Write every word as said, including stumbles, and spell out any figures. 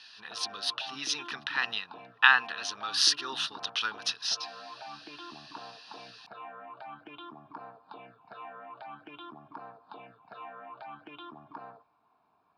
as the most pleasing companion and as a most skillful diplomatist.